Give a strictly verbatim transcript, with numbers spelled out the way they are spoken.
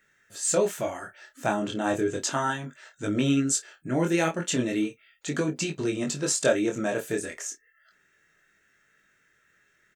so far found neither the time, the means, nor the opportunity to go deeply into the study of metaphysics.